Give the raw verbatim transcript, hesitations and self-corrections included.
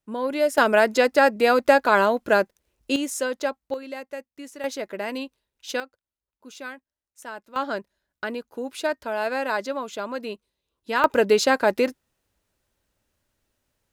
मौर्य साम्राज्याच्या देंवत्या काळाउपरांत इ स च्या पयल्या ते तिसऱ्या शेंकड्यांनी शक, कुशाण, सातवाहन आनी खुबश्या थळाव्या राजवंशांमदीं ह्या प्रदेशाखातीर